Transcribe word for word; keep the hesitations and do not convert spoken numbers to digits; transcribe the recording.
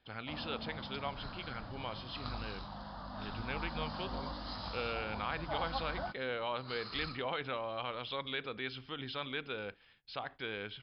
Så han lige sidder og tænker sig lidt om, så kigger han på mig, og så siger han, øh, du nævnte ikke noget om fodbold? Øh, nej, det gjorde jeg så ikke, øh, og med et glimt i øjet og, og sådan lidt, og det er selvfølgelig sådan lidt øh, sagt øh,